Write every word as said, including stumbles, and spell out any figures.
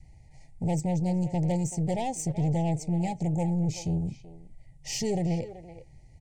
Возможно, он никогда не собирался передавать меня другому мужчине. Ширли